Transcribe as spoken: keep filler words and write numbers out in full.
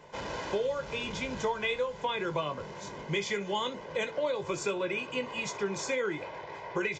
Four aging Tornado fighter bombers. Mission one, an oil facility in eastern Syria. British